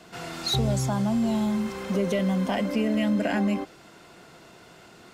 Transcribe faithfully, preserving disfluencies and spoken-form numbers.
Suasananya, jajanan takjil yang beraneka